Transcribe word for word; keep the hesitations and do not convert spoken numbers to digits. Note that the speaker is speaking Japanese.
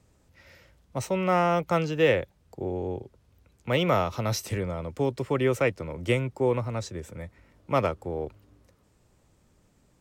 まあ、そんな感じでこう、まあ、今話してるのはあのポートフォリオサイトの原稿の話ですね。まだこう